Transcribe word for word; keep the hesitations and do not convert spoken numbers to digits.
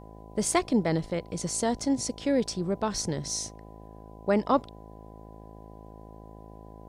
The second benefit is a certain security robustness. When ob-